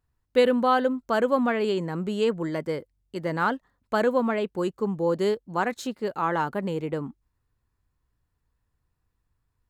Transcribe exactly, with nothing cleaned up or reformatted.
பெரும்பாலும் பருவமழையை நம்பியே உள்ளது, இதனால் பருவமழை பொய்க்கும் போது வறட்சிக்கு ஆளாக நேரிடும்.